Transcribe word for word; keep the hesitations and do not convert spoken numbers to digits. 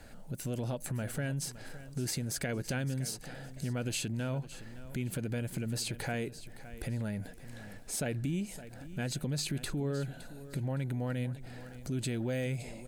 With a little help from my friends, Lucy in the Sky with Diamonds, Your Mother Should Know, Being for the Benefit of Mister Kite, Penny Lane. Side B, Magical Mystery Tour, Good Morning, Good Morning, Blue Jay Way,